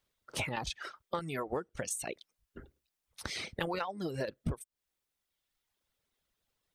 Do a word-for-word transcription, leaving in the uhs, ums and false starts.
cache on your WordPress site. Now, we all know that